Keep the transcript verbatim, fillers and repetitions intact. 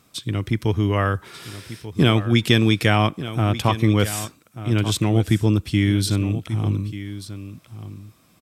you know, people who are, you know, people who you know, are, week in, week out, you know, uh, talking with, out, uh, you know, just normal with, people in the pews, you know, and, um, in the pews and, um,